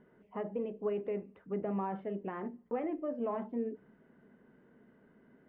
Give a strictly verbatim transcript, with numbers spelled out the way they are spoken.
has been equated with the Marshall Plan. When it was launched in